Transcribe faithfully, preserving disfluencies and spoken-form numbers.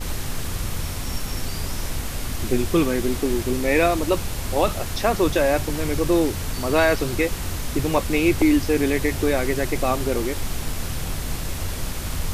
बिल्कुल भाई, बिल्कुल बिल्कुल। मेरा मतलब बहुत अच्छा सोचा यार तुमने, मेरे को तो मजा आया सुन के कि तुम अपने ही फील्ड से रिलेटेड कोई आगे जाके काम करोगे।